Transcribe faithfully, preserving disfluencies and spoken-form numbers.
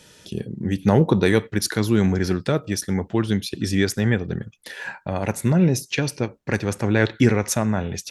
Ведь наука дает предсказуемый результат, если мы пользуемся известными методами. А, Рациональность часто противоставляют иррациональности.